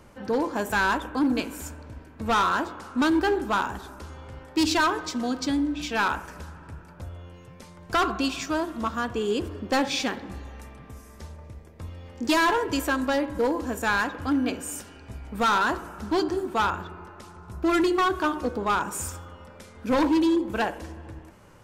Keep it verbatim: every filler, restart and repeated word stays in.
दो हजार उन्नीस। वार मंगलवार। पिशाच मोचन श्राद्ध। कवदीश्वर महादेव दर्शन। ग्यारह दिसंबर दो हजार उन्नीस। वार बुधवार। पूर्णिमा का उपवास। रोहिणी व्रत।